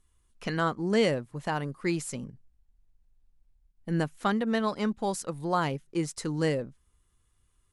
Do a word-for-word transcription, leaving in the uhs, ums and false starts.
cannot live without increasing. And the fundamental impulse of life is to live.